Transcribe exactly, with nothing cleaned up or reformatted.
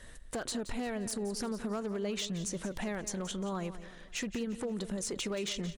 that her parents or some of her other relations, if her parents are not alive, should be informed of her situation.